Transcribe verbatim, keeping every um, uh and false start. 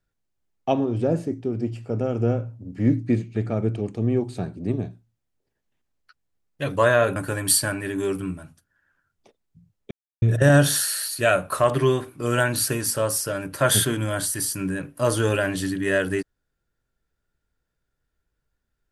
Ama özel sektördeki kadar da büyük bir rekabet ortamı yok sanki, değil mi? Ya bayağı akademisyenleri gördüm ben. Eğer ya kadro öğrenci sayısı azsa hani Taşra Üniversitesi'nde az öğrencili bir yerde